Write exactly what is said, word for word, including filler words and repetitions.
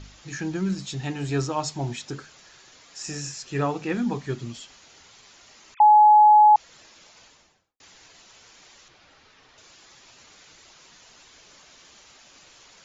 düşündüğümüz için henüz yazı asmamıştık. Siz kiralık eve mi bakıyordunuz?